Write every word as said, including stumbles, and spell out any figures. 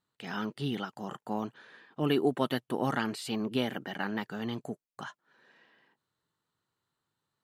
Kean kiilakorkoon oli upotettu oranssin Gerberän näköinen kukka.